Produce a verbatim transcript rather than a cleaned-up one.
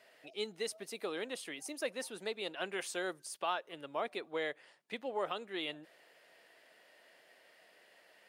in this particular industry. It seems like this was maybe an underserved spot in the market where people were hungry and